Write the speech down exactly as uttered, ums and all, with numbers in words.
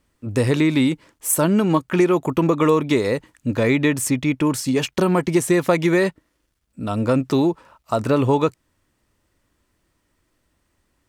ದೆಹಲಿಲಿ ಸಣ್ಣ್ ಮಕ್ಳಿರೋ ಕುಟುಂಬಗಳೋರ್ಗೆ guided city tours ಎಷ್ಟ್ರಮಟ್ಗೆ safe ಆಗಿವೆ? ನಂಗಂತೂ ಅದ್ರಲ್ಲ್ ಹೋಗಕ್